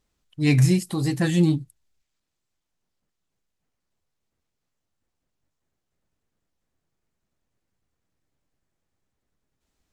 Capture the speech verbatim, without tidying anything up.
qui existe aux États-Unis.